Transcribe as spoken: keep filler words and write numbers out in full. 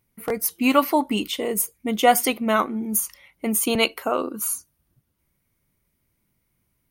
for its beautiful beaches, majestic mountains, and scenic coves.